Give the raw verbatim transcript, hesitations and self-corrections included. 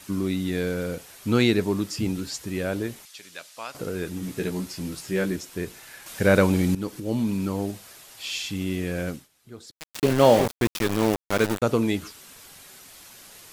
lui uh, noi revoluții industriale. Cea de-a patra numită revoluție industrială este crearea unui nou, om nou și uh, e o specie nouă, o specie nouă, ca rezultatul unei